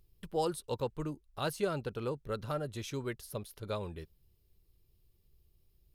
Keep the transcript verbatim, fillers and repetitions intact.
Saint Paul's ఒకప్పుడు Asia అంతటలో ప్రధాన Jesuit సంస్థగా ఉండేది.